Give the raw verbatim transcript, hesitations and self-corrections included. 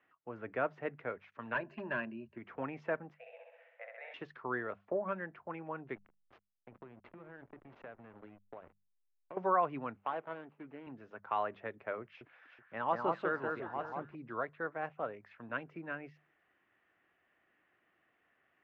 was the Govs head coach from nineteen ninety through twenty seventeen and finished his career with four hundred twenty-one victories, including two hundred fifty-seven in league play. Overall, he won five hundred two games as a college head coach and also, and also served as the S and P Director of Athletics from nineteen ninety-six